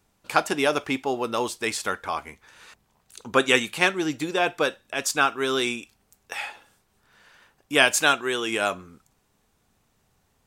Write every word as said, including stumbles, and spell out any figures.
Cut to the other people when those they start talking. But yeah, you can't really do that, but it's not really... Yeah, it's not really... Um,